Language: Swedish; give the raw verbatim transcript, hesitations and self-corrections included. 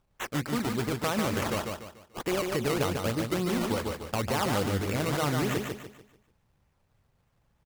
included with your Prime membership. Stay up to date on everything Newswood while downloading the Amazon Music